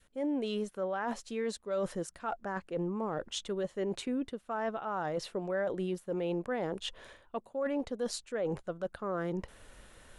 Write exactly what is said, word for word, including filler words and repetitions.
In these, the last year's growth is cut back in March to within two to five eyes from where it leaves the main branch, according to the strength of the kind.